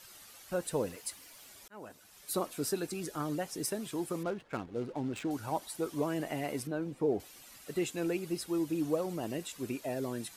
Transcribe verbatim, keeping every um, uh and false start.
per toilet. However, such facilities are less essential for most travellers on the short hops that Ryanair is known for. Additionally, this will be well managed, with the airline's